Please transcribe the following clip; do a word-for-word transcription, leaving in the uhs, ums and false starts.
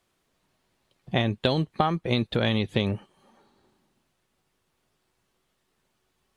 And don't bump into anything.